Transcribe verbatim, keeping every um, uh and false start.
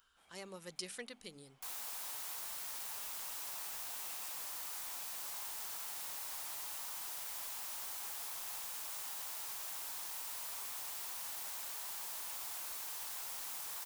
I am of a different opinion.